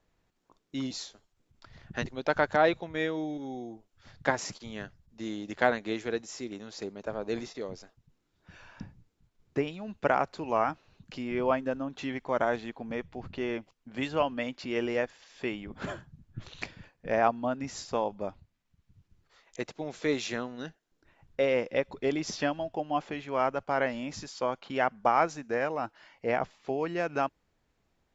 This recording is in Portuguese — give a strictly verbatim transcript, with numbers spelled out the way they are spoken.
Isso. A gente comeu tacacá e comeu casquinha de, de caranguejo, era de siri, não sei, mas tava deliciosa. Tem um prato lá que eu ainda não tive coragem de comer porque visualmente ele é feio. É a maniçoba. É tipo um feijão, né? É, é co- eles chamam como uma feijoada paraense, só que a base dela é a folha da